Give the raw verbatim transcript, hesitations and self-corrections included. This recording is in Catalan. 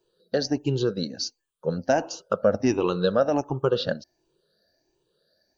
és de quinze dies, comptats a partir de l'endemà de la compareixença.